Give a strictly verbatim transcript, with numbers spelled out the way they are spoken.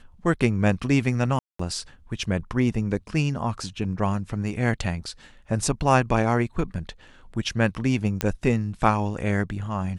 Working meant leaving the Nautilus, which meant breathing the clean oxygen drawn from the air tanks and supplied by our equipment, which meant leaving the thin, foul air behind.